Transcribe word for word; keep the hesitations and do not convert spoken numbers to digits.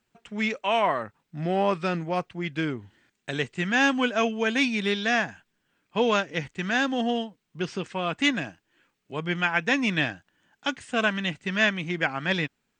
we are more than what we do. الاهتمام الأولي لله هو اهتمامه بصفاتنا وبمعدننا أكثر من اهتمامه بعملنا.